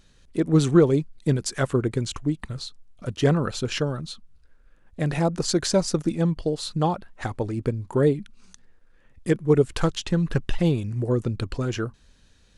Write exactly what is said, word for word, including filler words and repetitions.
It was really, in its effort against weakness, a generous assurance. And had the success of the impulse not happily been great, it would have touched him to pain more than to pleasure.